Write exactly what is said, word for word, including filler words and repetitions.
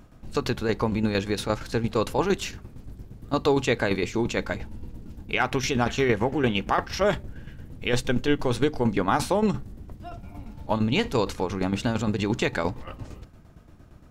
Co ty tutaj kombinujesz, Wiesław? Chcesz mi to otworzyć? No to uciekaj, Wiesiu, uciekaj. Ja tu się na ciebie w ogóle nie patrzę. Jestem tylko zwykłą biomasą. On mnie to otworzył, ja myślałem, że on będzie uciekał.